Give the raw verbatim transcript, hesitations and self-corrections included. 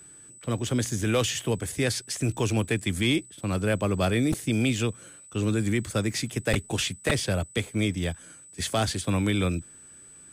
Τον ακούσαμε στις δηλώσεις του απευθείας στην Κοσμοτέ τι βι, στον Ανδρέα Παλομπαρίνη. Θυμίζω Κοσμοτέ τι βι που θα δείξει και τα είκοσι τέσσερα παιχνίδια της φάσης των ομίλων